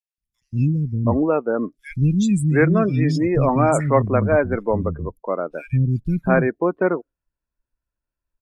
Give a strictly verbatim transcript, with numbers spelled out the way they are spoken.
Аңладым. Вернон Дизни аңа шортларга әзер бомба кебек карады. Harry Potter